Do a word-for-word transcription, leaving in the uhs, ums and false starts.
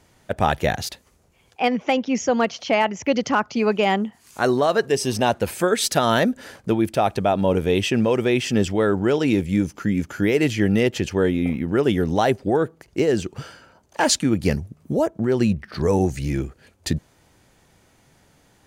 podcast. And thank you so much, Chad. It's good to talk to you again. I love it. This is not the first time that we've talked about motivation. Motivation is where really if you've, cre- you've created your niche, it's where you, you really your life work is. Ask you again, what really drove you